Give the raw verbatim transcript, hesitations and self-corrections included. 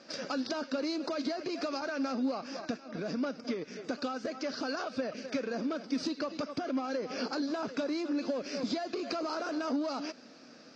अल्लाह करीम को यह भी गवारा ना हुआ, तक रहमत के तकाजे के खिलाफ है कि रहमत किसी को पत्थर मारे। अल्लाह करीम को यह भी गवारा ना हुआ